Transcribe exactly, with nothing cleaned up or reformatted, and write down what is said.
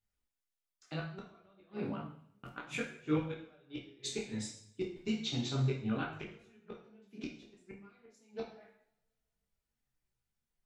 And no, I'm not the only one. I'm sure you all have had a near experience. You did change something in your life because you got a notification, this reminder saying, "Look,